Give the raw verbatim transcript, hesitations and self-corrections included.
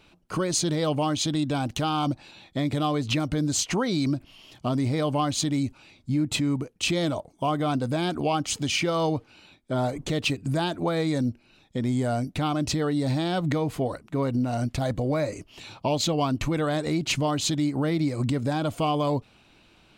Chris at Hail Varsity dot com, and can always jump in the stream on the Hail Varsity YouTube channel. Log on to that, watch the show, uh, catch it that way, and any uh, commentary you have, go for it. Go ahead and uh, type away. Also on Twitter at H Varsity Radio. Give that a follow.